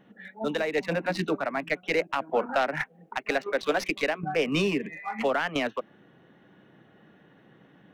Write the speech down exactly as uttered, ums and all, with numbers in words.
donde la Dirección de Tránsito de Bucaramanga quiere aportar a que las personas que quieran venir foráneas,